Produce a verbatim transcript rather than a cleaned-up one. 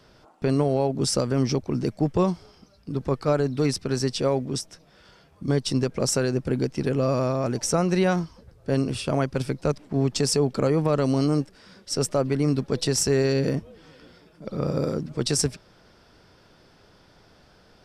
Pe nouă august avem jocul de cupă, după care doisprezece august meci în deplasare de pregătire la Alexandria și am mai perfectat cu C S U Craiova, rămânând să stabilim după ce se, după ce se